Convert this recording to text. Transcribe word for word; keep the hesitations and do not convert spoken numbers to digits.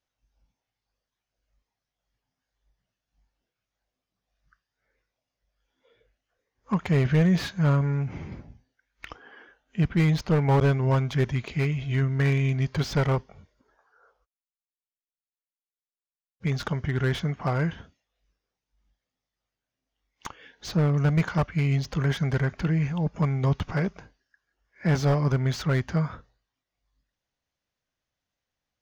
Okay, Venice, um, if you install more than one J D K, you may need to set up beans configuration file. So let me copy installation directory, open Notepad as an administrator.